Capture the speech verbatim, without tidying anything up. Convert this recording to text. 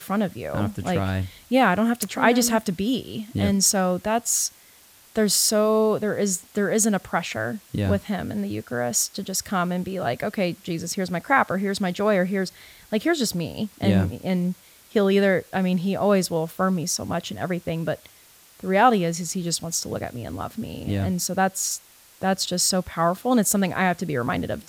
front of you. I don't have to like, try. Yeah, I don't have to try. I just have to be. Yep. And so that's, there's so, there is, there isn't a pressure yeah. with him in the Eucharist to just come and be like, okay, Jesus, here's my crap, or here's my joy, or here's like, here's just me. And, yeah. and he'll either, I mean, he always will affirm me so much and everything, but the reality is, is he just wants to look at me and love me. Yeah. And so that's, that's just so powerful. And it's something I have to be reminded of